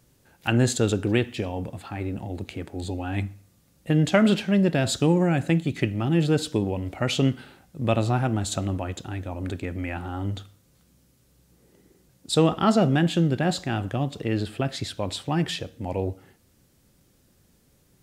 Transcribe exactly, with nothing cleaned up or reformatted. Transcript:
And this does a great job of hiding all the cables away. In terms of turning the desk over, I think you could manage this with one person, but as I had my son about, I got him to give me a hand. So as I've mentioned, the desk I've got is FlexiSpot's flagship model.